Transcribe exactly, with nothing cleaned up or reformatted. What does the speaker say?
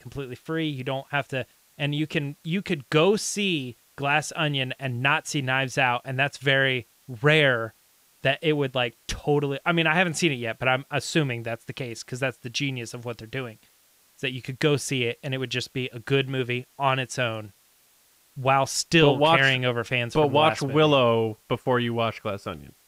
completely free. You don't have to, and you can you could go see Glass Onion and not see Knives Out, and that's very rare that it would like totally. I mean, I haven't seen it yet, but I'm assuming that's the case because that's the genius of what they're doing. Is that you could go see it and it would just be a good movie on its own, while still watch, carrying over fans. But from watch Willow before you watch Glass Onion.